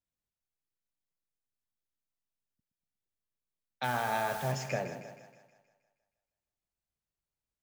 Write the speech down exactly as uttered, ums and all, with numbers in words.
ああ、確かに。